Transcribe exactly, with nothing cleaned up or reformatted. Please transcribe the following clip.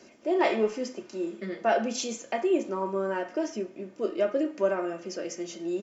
then like it will feel sticky but which is I think is normal lah because you you put you're putting product on your face what essentially